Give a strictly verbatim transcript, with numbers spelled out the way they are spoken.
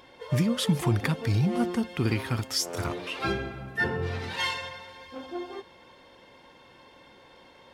Δύο συμφωνικά ποίηματα του Ρίχαρτ Στράους.